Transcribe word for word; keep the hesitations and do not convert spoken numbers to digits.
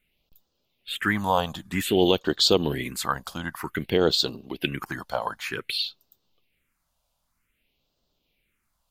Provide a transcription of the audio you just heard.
Streamlined diesel-electric submarines are included for comparison with the nuclear-powered ships.